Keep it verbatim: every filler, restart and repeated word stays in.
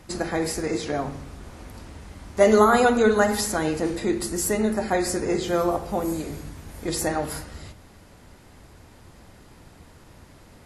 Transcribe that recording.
to the house of Israel. Then lie on your left side and put the sin of the house of Israel upon you, yourself.